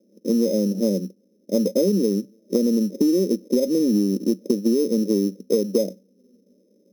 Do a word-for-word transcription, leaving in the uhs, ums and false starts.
in your own home, and only when an intruder is threatening you with severe injuries or death.